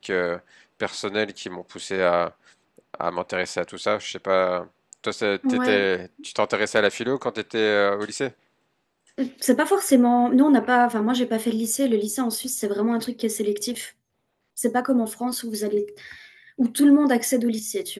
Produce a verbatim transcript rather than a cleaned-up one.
euh, personnelles qui m'ont poussé à, à m'intéresser à tout ça. Je sais pas. Toi, c'est- Ouais. t'étais, tu t'intéressais à la philo quand t'étais euh, au lycée? C'est pas forcément. Nous, on n'a pas. Enfin, moi, j'ai pas fait le lycée. Le lycée en Suisse, c'est vraiment un truc qui est sélectif. C'est pas comme en France où vous allez, où tout le monde accède au lycée, tu